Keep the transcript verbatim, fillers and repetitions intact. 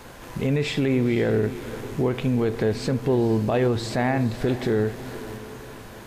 Initially, we are working with a simple biosand filter